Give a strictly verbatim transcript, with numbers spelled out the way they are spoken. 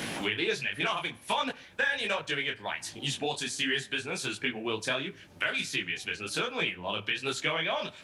really, isn't it? If you're not having fun, then you're not doing it right. Esports is serious business, as people will tell you. Very serious business, certainly. A lot of business going on.